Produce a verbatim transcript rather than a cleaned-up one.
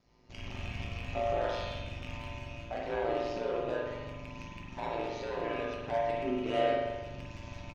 Of course, I can only assume that having children is practically dead.